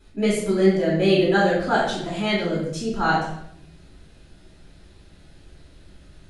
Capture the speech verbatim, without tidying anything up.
Miss Belinda made another clutch at the handle of the teapot.